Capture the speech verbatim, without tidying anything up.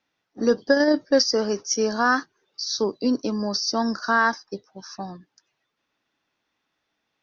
Le peuple se retira sous une émotion grave et profonde.